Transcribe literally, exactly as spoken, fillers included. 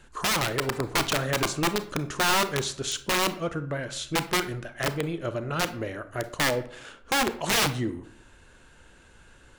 cry over which I had as little control as the scream uttered by a sleeper in the agony of a nightmare. I called, "Who are you?"